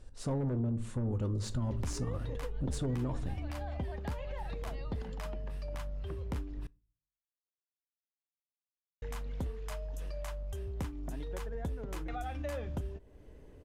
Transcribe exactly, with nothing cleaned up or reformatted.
Solomon went forward on the starboard side, but saw nothing.